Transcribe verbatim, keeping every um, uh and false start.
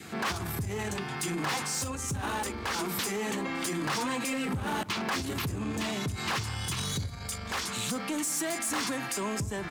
I'm feeling you, so exotic. I'm feeling you, wanna get it right. You feel me? Looking sexy with those